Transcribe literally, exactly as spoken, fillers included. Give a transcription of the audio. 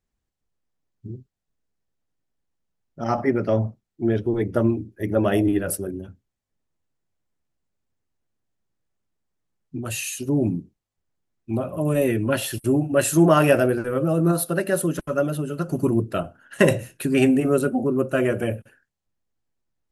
आप ही बताओ। मेरे को एकदम एकदम आ ही नहीं रहा समझ में। मशरूम। म, ओए मशरूम मशरूम आ गया था मेरे दिमाग में, और मैं उस पता है क्या सोच रहा था, मैं सोच रहा था कुकुरमुत्ता क्योंकि हिंदी में उसे कुकुरमुत्ता कहते हैं।